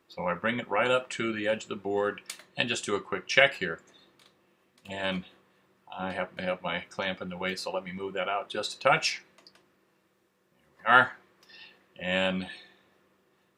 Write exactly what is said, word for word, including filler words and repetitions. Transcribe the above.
So I bring it right up to the edge of the board and just do a quick check here. And I happen to have my clamp in the way, so let me move that out just a touch. There we are. And